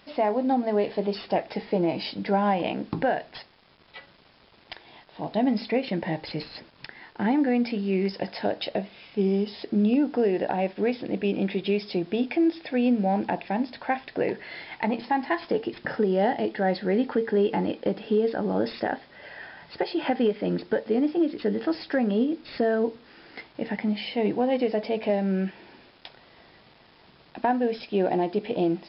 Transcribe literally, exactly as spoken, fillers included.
So I would normally wait for this step to finish drying, but for demonstration purposes, I'm going to use a touch of this new glue that I've recently been introduced to, Beacon's three in one Advanced Craft Glue, and it's fantastic. It's clear, it dries really quickly, and it adheres a lot of stuff, especially heavier things, but the only thing is it's a little stringy, so if I can show you, what I do is I take um, a bamboo skewer and I dip it in